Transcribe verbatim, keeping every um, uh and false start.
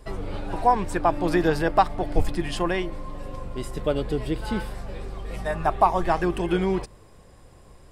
Pourquoi on ne s'est pas posé dans un parc pour profiter du soleil? Mais c'était pas notre objectif. Et ben, on n'a pas regardé autour de nous.